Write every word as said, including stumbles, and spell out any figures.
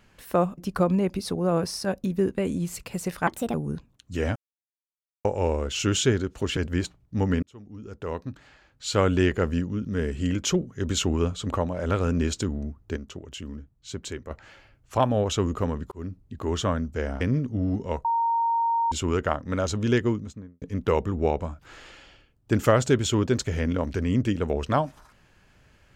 for de kommende episoder også, så I ved, hvad I kan se frem til derude. Ja, og at søsætte projekt et vist momentum ud af dokken, så lægger vi ud med hele to episoder, som kommer allerede næste uge, den toogtyvende september. Fremover så udkommer vi kun i gåseøjne hver anden uge og episode ad gang, men altså vi lægger ud med sådan en, en dobbelt whopper. Den første episode, den skal handle om den ene del af vores navn,